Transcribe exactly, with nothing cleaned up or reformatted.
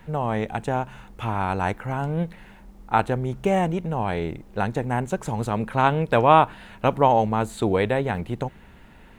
หน่อยอาจจะผ่าหลายครั้งอาจจะมีแก้นิดหน่อยหลังจากนั้นสัก สองถึงสาม ครั้งแต่ว่ารับรองออกมาสวยได้อย่างที่ต้อง